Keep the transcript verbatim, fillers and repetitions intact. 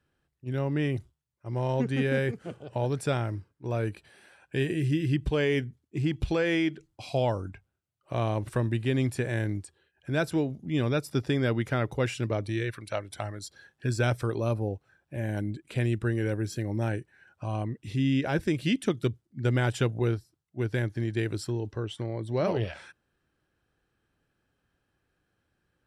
You know me. I'm all D A all the time. Like he he played he played hard uh, from beginning to end. And that's what, you know, that's the thing that we kind of question about D A from time to time is his effort level and can he bring it every single night? Um, he, I think he took the, the matchup with, with Anthony Davis a little personal as well. Oh, yeah.